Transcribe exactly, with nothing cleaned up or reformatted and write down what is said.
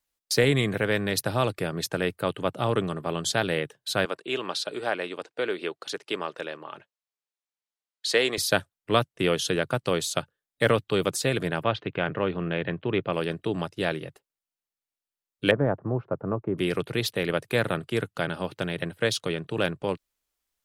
Seiniin revenneistä halkeamista leikkautuvat auringonvalon säleet saivat ilmassa yhä leijuvat pölyhiukkaset kimaltelemaan. Seinissä, lattioissa ja katoissa erottuivat selvinä vastikään roihunneiden tulipalojen tummat jäljet. Leveät mustat nokiviirut risteilivät kerran kirkkaina hohtaneiden freskojen tulen polttoon.